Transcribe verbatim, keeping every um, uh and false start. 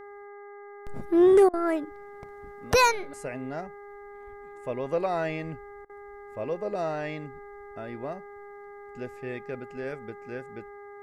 Nine. Ten. عنا follow the line follow the line. أيوة بتلف هيك بتلف بتلف بت